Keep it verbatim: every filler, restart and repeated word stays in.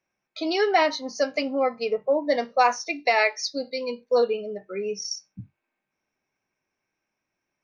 Can you imagine something more beautiful than a plastic bag swooping and floating in the breeze?